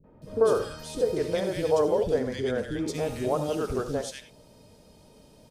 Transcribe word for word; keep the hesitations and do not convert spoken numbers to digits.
First, take advantage of our low payment guarantee and one hundred percent